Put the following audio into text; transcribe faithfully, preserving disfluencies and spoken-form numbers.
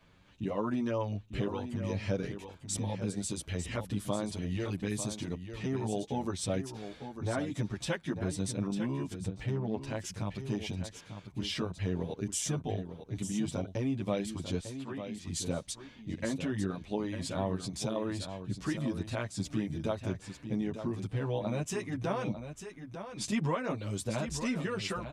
You already know payroll can be a headache. Small businesses pay hefty fines on a yearly basis due to payroll oversights. Now you can protect your business and remove the payroll tax complications with Sure Payroll. It's simple and can be used on any device with just three easy steps. You enter your employees' hours and salaries, you preview the taxes being deducted, and you approve the payroll, and that's it, you're done. Steve Broido knows that. Steve, you're a Sure